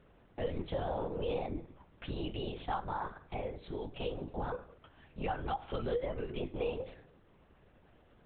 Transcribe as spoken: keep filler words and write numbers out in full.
等着面P V Sama and Su Keng Guang. You're not familiar with these names?